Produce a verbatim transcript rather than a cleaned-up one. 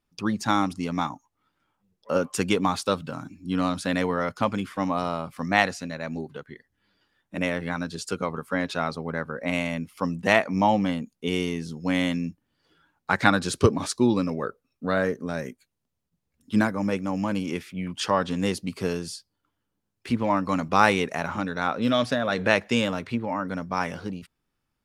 three times the amount uh, to get my stuff done. You know what I'm saying? They were a company from uh from Madison that had moved up here, and they kind of just took over the franchise or whatever. And from that moment is when I kind of just put my school into work, right? Like, you're not going to make no money if you charging this, because people aren't going to buy it at a hundred dollars. You know what I'm saying? Like back then, like people aren't going to buy a hoodie